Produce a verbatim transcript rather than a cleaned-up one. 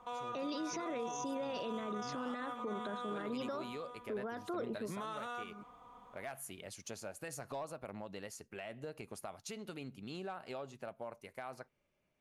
Elisa reside in Arizona junto a suo marito, suo gatto e suo cane. Ragazzi, è successa la stessa cosa per Model S Plaid, che costava centoventimila e oggi te la porti a casa